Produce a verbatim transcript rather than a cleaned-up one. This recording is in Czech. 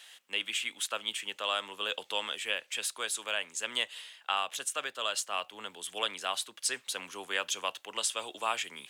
Nejvyšší ústavní činitelé mluvili o tom, že Česko je suverénní země a představitelé států nebo zvolení zástupci se můžou vyjadřovat podle svého uvážení.